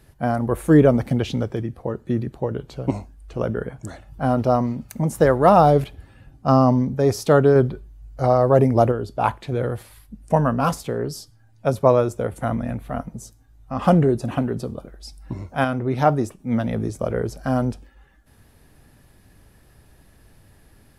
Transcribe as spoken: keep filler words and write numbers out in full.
and were freed on the condition that they deport, be deported to, mm-hmm. to Liberia. Right. And um, once they arrived, um, they started uh, writing letters back to their f former masters, as well as their family and friends. Uh, hundreds and hundreds of letters. Mm-hmm. And we have these many of these letters. And